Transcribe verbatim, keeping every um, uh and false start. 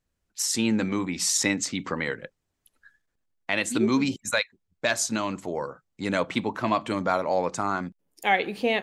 seen the movie since he premiered it. And it's the movie he's like best known for. You know, people come up to him about it all the time. All right, you can't